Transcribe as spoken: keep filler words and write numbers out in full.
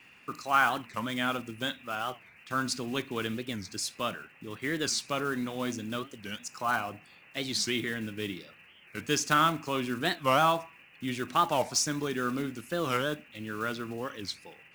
or cloud coming out of the vent valve turns to liquid and begins to sputter. You'll hear this sputtering noise and note the dense cloud as you see here in the video. At this time, close your vent valve, use your pop-off assembly to remove the fill head, and your reservoir is full.